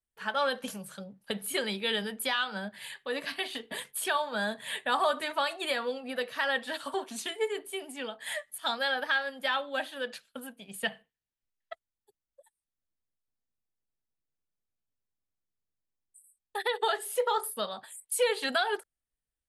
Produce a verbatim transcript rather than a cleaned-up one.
爬到了顶层，我进了一个人的家门，我就开始敲门，然后对方一脸懵逼的开了之后，我直接就进去了，藏在了他们家卧室的桌子底下。我笑死了，确实当时